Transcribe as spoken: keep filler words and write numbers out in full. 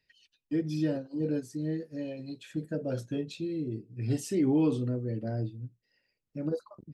Rio de Janeiro, assim, é- é, a gente fica bastante receoso, na verdade, né? É, mas